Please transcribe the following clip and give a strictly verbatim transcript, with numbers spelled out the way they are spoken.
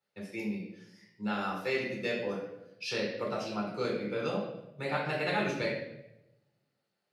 ευθύνη να φέρει την Debor σε πρωταθληματικό επίπεδο με, κα, με αρκετά καλούς παίκτες.